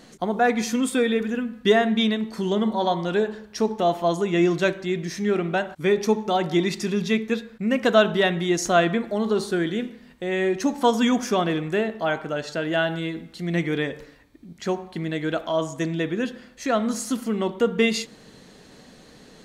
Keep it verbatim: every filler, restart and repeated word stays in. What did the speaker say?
Ama belki şunu söyleyebilirim. B N B'nin kullanım alanları çok daha fazla yayılacak diye düşünüyorum ben. Ve çok daha geliştirilecektir. Ne kadar B N B'ye sahibim onu da söyleyeyim. Ee, çok fazla yok şu an elimde arkadaşlar. Yani kimine göre çok, kimine göre az denilebilir. Şu anda sıfır nokta beş